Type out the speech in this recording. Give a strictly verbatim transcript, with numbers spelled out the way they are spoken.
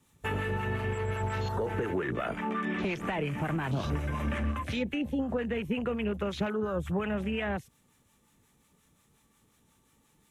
COPE Huelva. Estar informado. siete y cincuenta y cinco minutos. Saludos, buenos días.